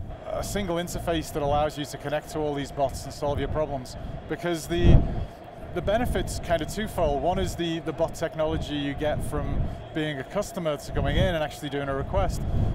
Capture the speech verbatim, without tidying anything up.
a single interface that allows you to connect to all these bots and solve your problems. Because the the benefit's kind of twofold. One is the, the bot technology you get from being a customer to going in and actually doing a request.